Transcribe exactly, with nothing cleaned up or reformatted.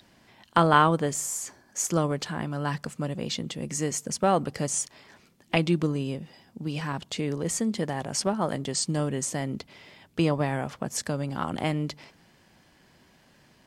allow this slower time, a lack of motivation to exist as well, because I do believe we have to listen to that as well and just notice and be aware of what's going on. And